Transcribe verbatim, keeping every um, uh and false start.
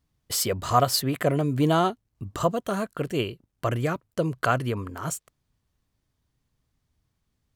अस्य भारस्वीकरणं विना भवतः कृते पर्याप्तं कार्यं नास्ति।